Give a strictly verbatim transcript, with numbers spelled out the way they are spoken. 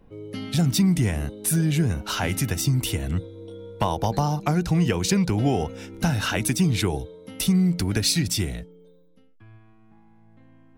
让经典滋润孩子的心田。宝宝吧儿童有声读物，带孩子进入听读的世界。